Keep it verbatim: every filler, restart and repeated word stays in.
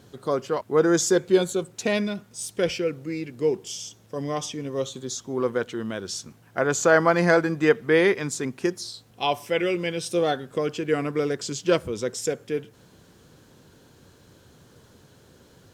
Agriculture were the recipients of ten special breed goats from Ross University School of Veterinary Medicine. At a ceremony held in Dieppe Bay in Saint Kitts, our Federal Minister of Agriculture, the Honorable Alexis Jeffers, accepted